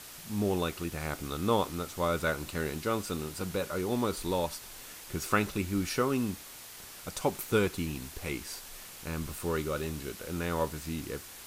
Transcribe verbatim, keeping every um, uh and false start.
more likely to happen than not, and that's why I was out in Kerryon Johnson, and it's a bet I almost lost, because frankly he was showing a top thirteen pace um, before he got injured, and now obviously if